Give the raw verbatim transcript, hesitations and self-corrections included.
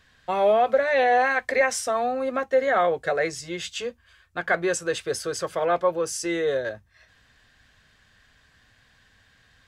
Uma obra é a criação imaterial, que ela existe na cabeça das pessoas. Se eu falar para você